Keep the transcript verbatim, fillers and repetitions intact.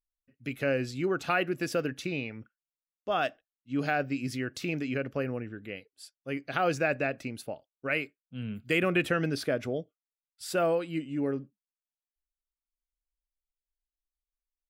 because you were tied with this other team, but you had the easier team that you had to play in one of your games. Like, how is that that team's fault, right? Mm. They don't determine the schedule. So you, you are